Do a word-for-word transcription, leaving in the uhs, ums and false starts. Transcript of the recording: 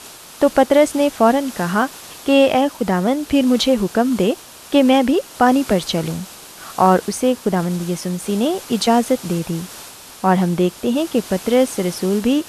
تو پطرس نے فوراً کہا کہ اے خداوند پھر مجھے حکم دے کہ میں بھی پانی پر چلوں، اور اسے خداوند یسوع مسیح نے اجازت دے دی۔ اور ہم دیکھتے ہیں کہ پطرس رسول بھی